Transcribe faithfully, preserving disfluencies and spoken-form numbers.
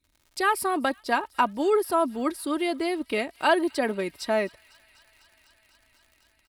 बच्चासँ बच्चा आ बूढ़सँ बूढ़ सूर्यदेवकेँ अर्घ्य चढ़बैत छथि।